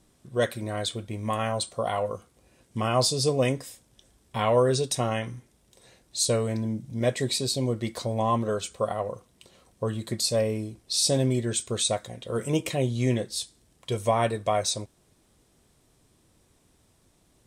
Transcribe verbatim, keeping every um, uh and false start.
recognize would be miles per hour. Miles is a length, hour is a time. So in the metric system would be kilometers per hour. Or you could say centimeters per second, or any kind of units divided by some.